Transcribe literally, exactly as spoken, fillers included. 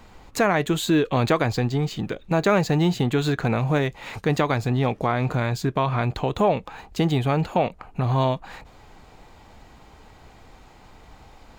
再来就是呃交感神经型的，那交感神经型就是可能会跟交感神经有关，可能是包含头痛、肩颈酸痛，然后